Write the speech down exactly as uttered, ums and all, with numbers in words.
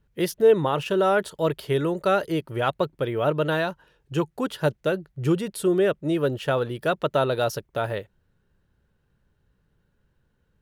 इसने martial arts और खेलों का एक व्यापक परिवार बनाया, जो कुछ हद तक जुजित्सु में अपनी वंशावली का पता लगा सकता है।